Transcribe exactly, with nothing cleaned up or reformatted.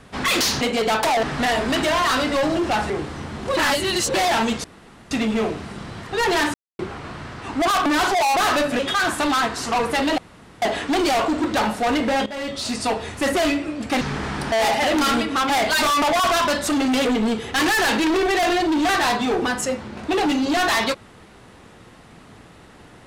Media da pau, media a me do um fazer. Mas eles esperam me tirar de um. Olha what na so ora be free kan sama chiro se me me dey akuku damfo ne be be chi so se say can eh mama mama so ma wa ba to me me ni anana di mi me me ni ya da di o mate me no me ni ya da di